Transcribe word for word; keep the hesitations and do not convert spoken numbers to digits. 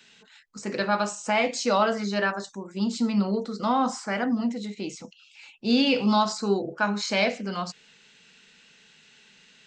Você gravava sete horas e gerava, tipo, vinte minutos. Nossa, era muito difícil. E o nosso, o carro-chefe do nosso